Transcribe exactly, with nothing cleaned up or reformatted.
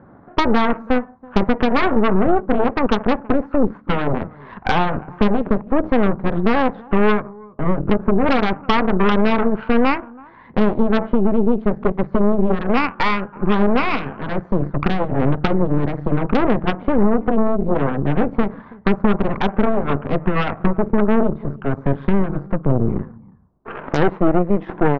подался, хотя, казалось бы, мы при этом как раз присутствовали. Советник Путин утверждает, что процедура распада была нарушена, и вообще юридически это все неверно, а война России с Украиной, нападение России на Украину, это вообще внутреннее дело. Давайте посмотрим отрывок этого фантасмагорического совершенно выступления. Если юридическое